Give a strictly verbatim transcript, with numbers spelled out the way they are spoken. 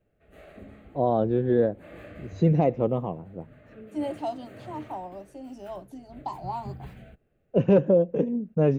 哦，就是心态调整好了是吧？心态调整太好了，现在觉得我自己能摆烂了。那